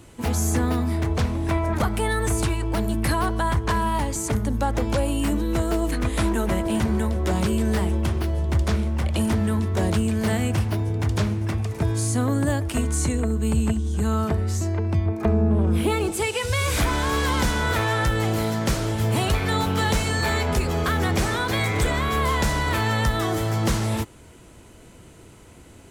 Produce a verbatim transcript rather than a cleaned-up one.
Walking on the street when you caught my eye, something about the way you move. No, there ain't nobody like, there ain't nobody like. So lucky to be yours. And you're taking me high. Ain't nobody like you. I'm not coming down.